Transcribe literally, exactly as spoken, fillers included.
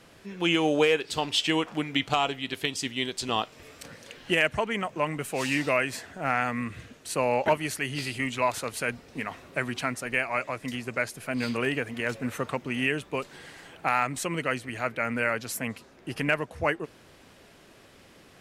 Were you aware that Tom Stewart wouldn't be part of your defensive unit tonight? Yeah, probably not long before you guys. Um, so obviously he's a huge loss. I've said, you know, every chance I get, I, I think he's the best defender in the league. I think he has been for a couple of years. But um, some of the guys we have down there, I just think you can never quite...